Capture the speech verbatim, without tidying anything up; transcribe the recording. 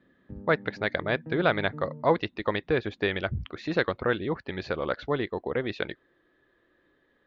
vaid peaks nägema ette ülemineku auditikomitee süsteemile, kus sisekontrolli juhtimisel oleks volikogu revisjoni